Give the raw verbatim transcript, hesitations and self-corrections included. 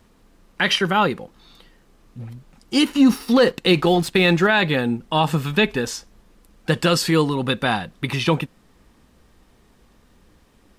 extra valuable. If you flip a Goldspan Dragon off of Invictus, that does feel a little bit bad, because you don't get